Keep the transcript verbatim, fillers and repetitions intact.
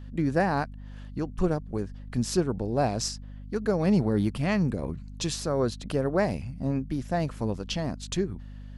Do that, you'll put up with considerable less. You'll go anywhere you can go, just so as to get away, and be thankful of the chance, too.